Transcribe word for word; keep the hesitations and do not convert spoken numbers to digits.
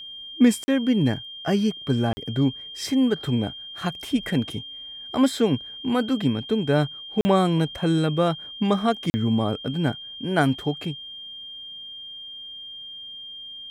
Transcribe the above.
Mister ꯕꯤꯟꯅ ꯑꯌꯦꯛꯄ ꯂꯥꯏ ꯑꯗꯨ ꯁꯤꯟꯕ ꯊꯨꯡꯅ ꯍꯥꯛꯊꯤ ꯈꯟꯈꯤ ꯑꯃꯁꯨꯡ ꯃꯗꯨꯒꯤ ꯃꯇꯨꯡꯗ ꯍꯨꯃꯥꯡꯅ ꯊꯜꯂꯕ ꯃꯍꯥꯛꯀꯤ ꯔꯨꯃꯥꯜ ꯑꯗꯨꯅ ꯅꯥꯟꯊꯣꯛꯈꯤ꯫